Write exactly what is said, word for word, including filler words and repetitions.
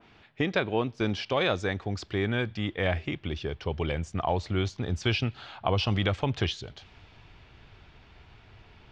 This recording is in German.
Hintergrund sind Steuersenkungspläne, die erhebliche Turbulenzen auslösten, inzwischen aber schon wieder vom Tisch sind.